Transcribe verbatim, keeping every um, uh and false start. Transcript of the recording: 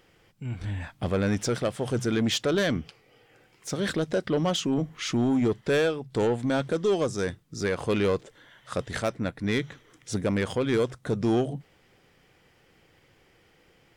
אבל אני צריך להפוך את זה למשתלם. צריך לתת לו משהו שהוא יותר טוב מהכדור הזה. זה יכול להיות חתיכת נקניק, זה גם יכול להיות כדור